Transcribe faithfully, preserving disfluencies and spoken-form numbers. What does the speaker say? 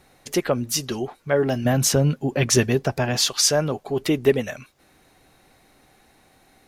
Des comme Dido, Marilyn Manson ou Xzibit apparaissent sur scène aux côtés d'Eminem.